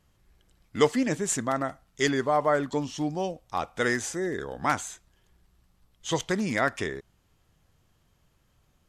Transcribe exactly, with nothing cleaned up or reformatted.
Los fines de semana elevaba el consumo a trece o más. Sostenía que